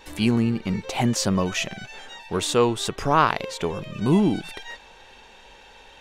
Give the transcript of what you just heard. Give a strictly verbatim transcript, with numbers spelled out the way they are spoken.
feeling intense emotion, were so surprised or moved